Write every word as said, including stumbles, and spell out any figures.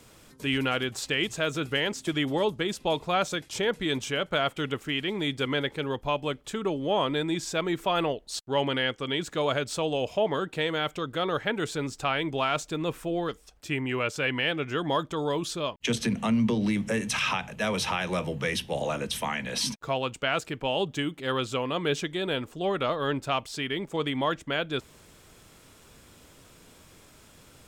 The United States has advanced to the World Baseball Classic Championship after defeating the Dominican Republic two to one in the semifinals. Roman Anthony's go-ahead solo homer came after Gunnar Henderson's tying blast in the fourth. Team U S A manager Mark DeRosa. Just an unbelievable, it's high, that was high-level baseball at its finest. College basketball, Duke, Arizona, Michigan, and Florida earned top seeding for the March Madness.